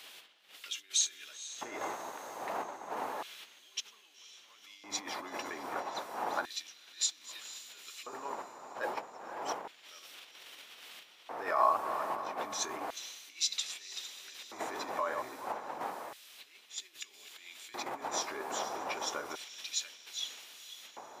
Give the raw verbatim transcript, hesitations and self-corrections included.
as we'll see later. The easiest route of England, and it is this is the flow line. They are, as you can see, easy to fit, and can be fitted by only. These indoors being fitted with strips of just over thirty seconds.